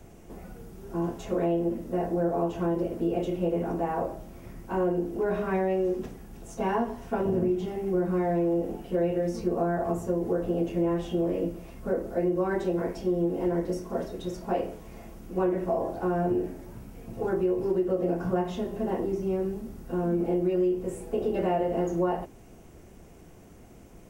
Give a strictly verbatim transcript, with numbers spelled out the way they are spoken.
uh, terrain that we're all trying to be educated about. Um, we're hiring staff from the region. We're hiring curators who are also working internationally. We're enlarging our team and our discourse, which is quite wonderful. Um, we're be, we'll be building a collection for that museum, um, and really this, thinking about it as what